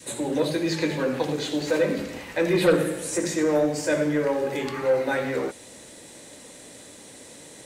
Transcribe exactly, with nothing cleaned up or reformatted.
School. Most of these kids were in public school settings, and these are six-year-old, seven-year-old, eight-year-old, nine-year-old.